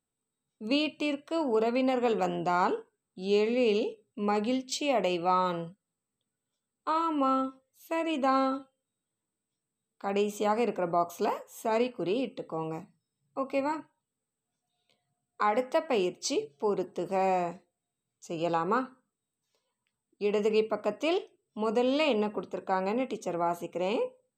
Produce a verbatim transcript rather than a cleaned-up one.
வீட்டிற்கு உறவினர்கள் வந்தால் எழில் மகிழ்ச்சி அடைவான். ஆமா, சரிதான். கடைசியாக இருக்கிற பாக்ஸில் சரி குறி இட்டுக்கோங்க. ஓகேவா? அடுத்த பயிற்சி பொருத்துக. செய்யலாமா? இடதுகை பக்கத்தில் முதல்ல என்ன கொடுத்துருக்காங்கன்னு டீச்சர் வாசிக்கிறேன்.